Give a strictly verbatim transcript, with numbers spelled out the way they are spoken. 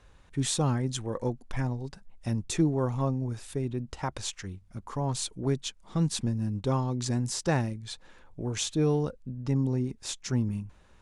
Two sides were oak-paneled, and two were hung with faded tapestry, across which huntsmen and dogs and stags were still dimly streaming.